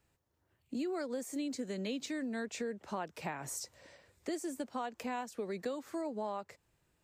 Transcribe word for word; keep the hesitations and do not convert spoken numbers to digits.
You are listening to the Nature Nurtured podcast. This is the podcast where we go for a walk